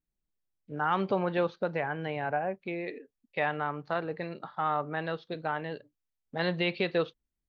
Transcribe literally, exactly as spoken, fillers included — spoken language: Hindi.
नाम तो मुझे उसका ध्यान नहीं आ रहा है कि क्या नाम था, लेकिन हाँ मैंने उसके गाने मैंने देखे थे।